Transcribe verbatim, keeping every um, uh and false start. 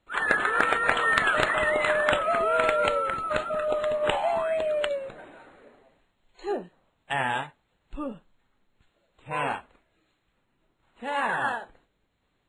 A, P, tap, tap.